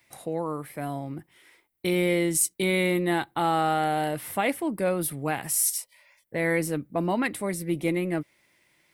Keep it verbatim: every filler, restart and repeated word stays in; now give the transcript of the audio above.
horror film is in uh, Fievel Goes West. There is a, a moment towards the beginning of